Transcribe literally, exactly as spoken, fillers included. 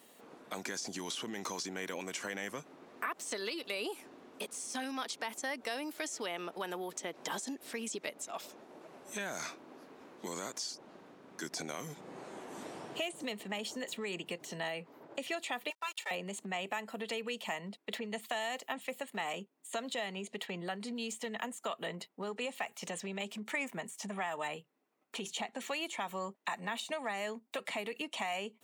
I'm guessing your swimming Cosy made it on the train, Ava? Absolutely. It's so much better going for a swim when the water doesn't freeze your bits off. Yeah. Well, that's good to know. Here's some information that's really good to know. If you're travelling by train this May Bank Holiday weekend, between the third and fifth of May, some journeys between London Euston and Scotland will be affected as we make improvements to the railway. Please check before you travel at national rail dot co dot uk